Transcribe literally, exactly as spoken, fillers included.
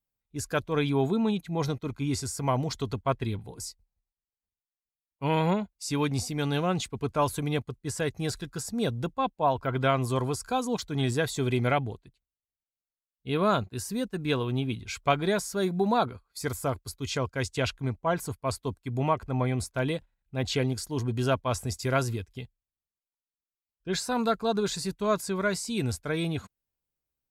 из которой его выманить можно только если самому что-то потребовалось. «Угу, сегодня Семен Иванович попытался у меня подписать несколько смет, да попал, когда Анзор высказывал, что нельзя все время работать». «Иван, ты света белого не видишь, погряз в своих бумагах», — в сердцах постучал костяшками пальцев по стопке бумаг на моем столе начальник службы безопасности и разведки. «Ты ж сам докладываешь о ситуации в России, настроениях